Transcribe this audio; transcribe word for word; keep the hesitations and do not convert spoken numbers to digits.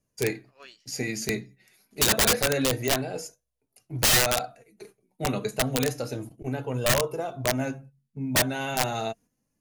Sí, Uy, sí, sí. Y la pareja de lesbianas va, uno, que están molestas en- una con la otra, van a, van a